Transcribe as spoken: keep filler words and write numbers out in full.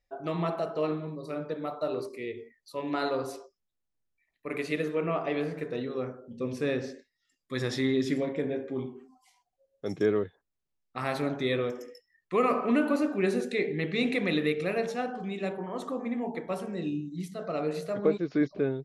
No mata a todo el mundo, solamente mata a los que son malos. Porque si eres bueno, hay veces que te ayuda. Entonces, pues así es igual que Deadpool. Antihéroe. Ajá, es un antihéroe. Bueno, una cosa curiosa es que me piden que me le declare al S A T, pues ni la conozco, mínimo que pasen el lista para ver si está muy... ¿Cuál es tu lista?